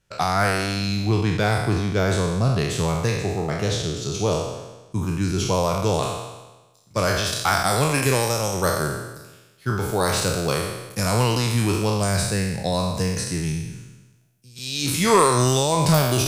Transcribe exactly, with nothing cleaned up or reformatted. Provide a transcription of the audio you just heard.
I will be back with you guys on Monday, so I'm thankful for my guest hosts as well, who can do this while I'm gone. But I just, I, I wanted to get all that on the record here before I step away. And I want to leave you with one last thing on Thanksgiving. If you're a long-time listener